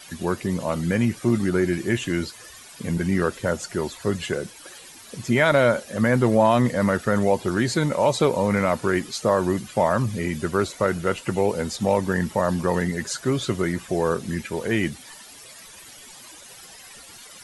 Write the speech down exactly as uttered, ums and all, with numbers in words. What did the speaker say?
working on many food-related issues in the New York Catskills Foodshed. Tiana, Amanda Wong, and my friend Walter Reeson also own and operate Star Root Farm, a diversified vegetable and small grain farm growing exclusively for mutual aid.